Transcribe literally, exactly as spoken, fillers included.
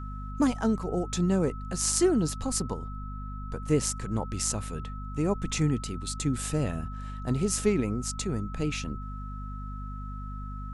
My uncle ought to know it as soon as possible. But this could not be suffered. The opportunity was too fair, and his feelings too impatient.